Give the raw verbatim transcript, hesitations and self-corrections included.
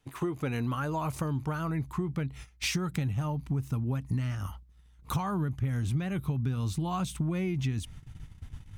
Crouppen and my law firm, Brown and Crouppen, sure can help with the what now. Car repairs, medical bills, lost wages,